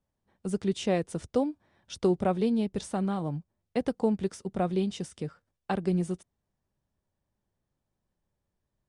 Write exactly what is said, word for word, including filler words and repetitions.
заключается в том, что управление персоналом – это комплекс управленческих, организационных,